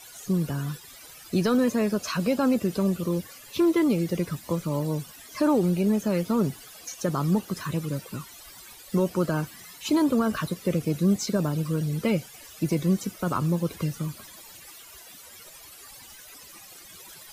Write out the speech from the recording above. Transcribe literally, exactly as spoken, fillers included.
있습니다. 이전 회사에서 자괴감이 들 정도로 힘든 일들을 겪어서 새로 옮긴 회사에선 진짜 맘먹고 잘해보려고요. 무엇보다 쉬는 동안 가족들에게 눈치가 많이 보였는데 이제 눈칫밥 안 먹어도 돼서